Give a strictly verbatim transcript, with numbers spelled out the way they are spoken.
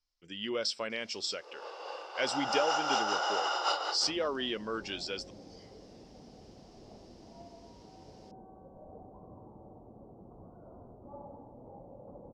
of the U S financial sector. As we delve into the report, C R E emerges as the